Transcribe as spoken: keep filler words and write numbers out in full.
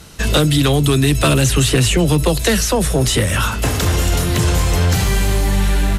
Un bilan donné par l'association Reporters sans frontières.